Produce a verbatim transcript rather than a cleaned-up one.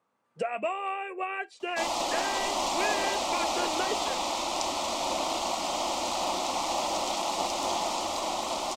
The boy watched the exchange with fascination.